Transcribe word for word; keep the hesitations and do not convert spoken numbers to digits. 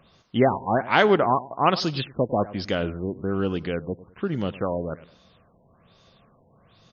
Yeah, I, I would honestly just check out these guys. They're really good. That's pretty much all that